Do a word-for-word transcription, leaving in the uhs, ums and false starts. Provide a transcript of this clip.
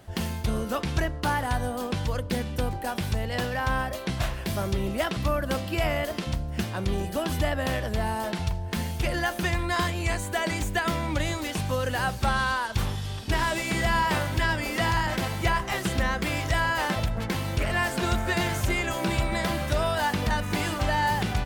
Todo preparado porque toca celebrar. Familia por doquier, amigos de verdad. Que la cena ya está lista, un brindis por la paz. Navidad, Navidad, ya es Navidad. Que las luces iluminen toda la ciudad.